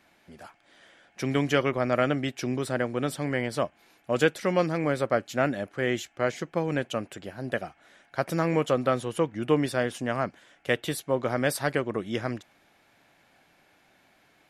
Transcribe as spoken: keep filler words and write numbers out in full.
중동 지역을 관할하는 미 중부사령부는 성명에서 어제 트루먼 항모에서 발진한 에프에이 십팔 슈퍼호넷 전투기 한 대가 같은 항모 전단 소속 유도미사일 순양함 게티스버그함의 사격으로 이 함